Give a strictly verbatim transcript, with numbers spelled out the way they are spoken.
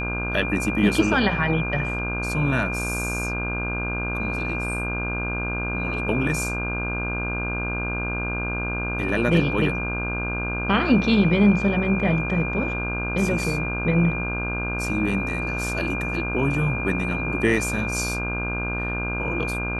Al principio yo ¿Y qué son solo... las alitas? Son las... ¿Cómo se dice? Como los boneless, el ala del Del, pollo. del... Ah, ¿y qué? ¿Venden solamente alitas de pollo? Es Sí, lo que s- venden. sí venden las alitas del pollo, venden hamburguesas o los